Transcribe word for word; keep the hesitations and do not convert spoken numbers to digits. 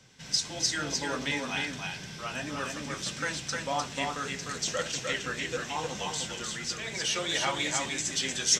The schools here in the Lower Mainland run anywhere from newsprint to bond paper, construction paper, and even envelopes for their research. I'm going to show you how easy it is to change this